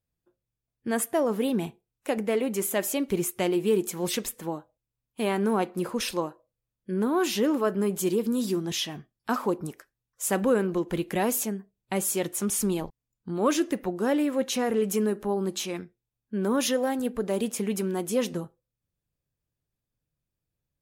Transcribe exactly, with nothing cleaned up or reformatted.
Настало время, когда люди совсем перестали верить в волшебство, и оно от них ушло. Но жил в одной деревне юноша, охотник. Собой он был прекрасен, а сердцем смел. Может, и пугали его чары ледяной полночи, но желание подарить людям надежду